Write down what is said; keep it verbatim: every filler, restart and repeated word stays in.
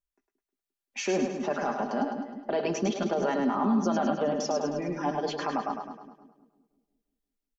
Schön verkörperte, allerdings nicht unter seinem Namen, sondern unter dem Pseudonym Heinrich Kammerer.